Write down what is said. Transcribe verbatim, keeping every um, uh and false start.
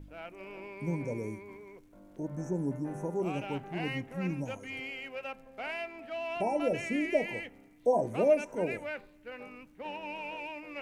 Non da lei. Ho bisogno di un favore da qualcuno di più in alto. Pare al sindaco o al vescovo.